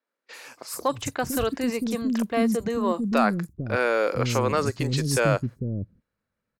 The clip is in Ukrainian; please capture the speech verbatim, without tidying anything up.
З хлопчика-сироти, з яким трапляється диво. Так, е, що вона закінчиться